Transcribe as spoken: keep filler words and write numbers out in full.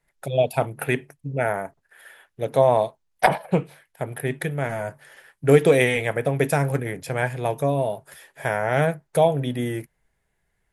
ก็ทำคลิปขึ้นมาแล้วก็ทำคลิปขึ้นมาโดยตัวเองอ่ะไม่ต้องไปจ้างคนอื่นใช่ไหมเราก็หากล้องดี